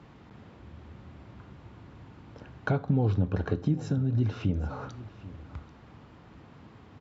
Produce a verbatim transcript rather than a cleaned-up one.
как можно прокатиться на дельфинах